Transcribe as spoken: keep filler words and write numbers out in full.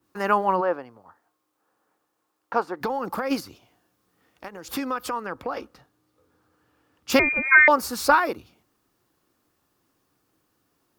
and they don't want to live anymore. Because they're going crazy. And there's too much on their plate. Change on society.